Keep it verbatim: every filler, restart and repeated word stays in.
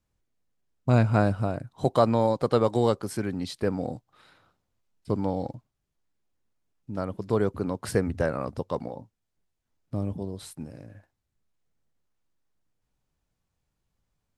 はいはいはい。他の、例えば語学するにしても、その、なるほど、努力の癖みたいなのとかも。なるほどですね。